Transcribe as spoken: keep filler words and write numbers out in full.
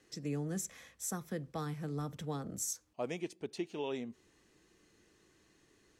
to the illness suffered by her loved ones. I think it's particularly